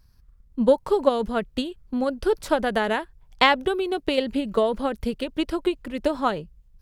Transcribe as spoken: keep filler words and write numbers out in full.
বক্ষ গহ্বরটি মধ্যচ্ছদা দ্বারা অ্যাবডোমিনোপেলভিক গহ্বর থেকে পৃথকীকৃত হয়।